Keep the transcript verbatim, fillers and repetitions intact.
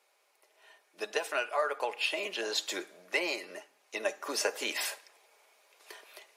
The definite article changes to den in accusative.